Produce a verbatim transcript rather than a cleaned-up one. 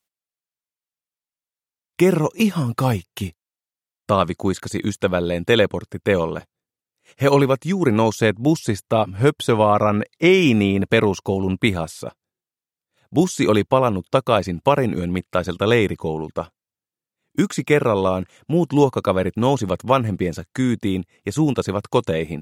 Kerro ihan kaikki, Taavi kuiskasi ystävälleen teleporttiteolle. He olivat juuri nousseet bussista Höpsövaaran Ei-niin peruskoulun pihassa. Bussi oli palannut takaisin parin yön mittaiselta leirikoululta. Yksi kerrallaan muut luokkakaverit nousivat vanhempiensa kyytiin ja suuntasivat koteihin.